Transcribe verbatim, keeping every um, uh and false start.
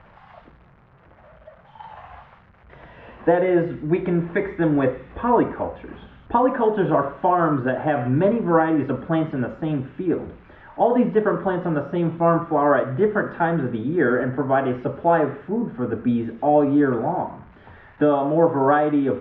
That is, we can fix them with polycultures. Polycultures are farms that have many varieties of plants in the same field. All these different plants on the same farm flower at different times of the year and provide a supply of food for the bees all year long. The more variety of